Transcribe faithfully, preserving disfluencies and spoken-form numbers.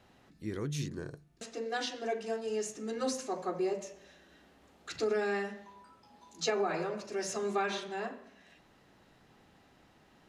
I rodzinę. W tym naszym regionie jest mnóstwo kobiet, które działają, które są ważne.